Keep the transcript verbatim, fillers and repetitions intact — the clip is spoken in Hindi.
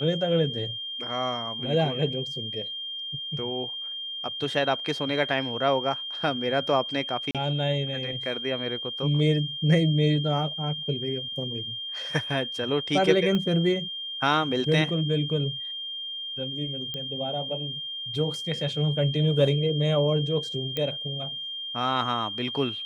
बड़े तगड़े थे। हाँ मजा आ गया बिल्कुल। जोक सुन के। तो अब तो शायद आपके सोने का टाइम हो रहा होगा। हाँ, मेरा तो आपने काफी हाँ नहीं नहीं, एंटरटेन कर दिया मेरे को तो। मेरी नहीं, मेरी तो आँख आँख खुल गई अब तो मेरी। चलो ठीक पर है फिर। लेकिन फिर भी हाँ मिलते हैं। बिल्कुल बिल्कुल, जल्दी मिलते हैं दोबारा, अपन जोक्स के सेशन को कंटिन्यू करेंगे, मैं और जोक्स ढूंढ के रखूंगा। हाँ हाँ बिल्कुल।